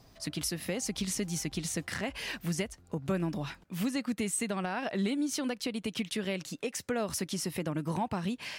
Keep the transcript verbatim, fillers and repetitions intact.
Ce qu'il se fait, ce qu'il se dit, ce qu'il se crée, vous êtes au bon endroit. Vous écoutez C'est dans l'art, l'émission d'actualité culturelle qui explore ce qui se fait dans le Grand Paris